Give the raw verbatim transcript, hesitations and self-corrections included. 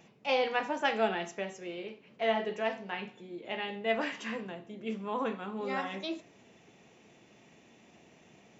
and my first time go on the expressway and I had to drive ninety and I never drive ninety before in my whole life